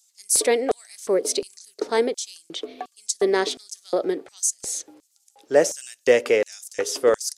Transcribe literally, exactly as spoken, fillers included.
and strengthen our efforts to include climate change into the national development process. Less than a decade after its first